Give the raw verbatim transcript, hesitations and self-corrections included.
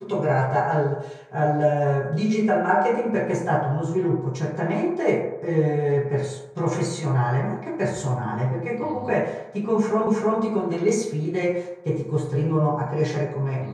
molto grata al, al digital marketing perché è stato uno sviluppo certamente eh, professionale, ma anche personale, perché comunque ti confronti con delle sfide che ti costringono a crescere come,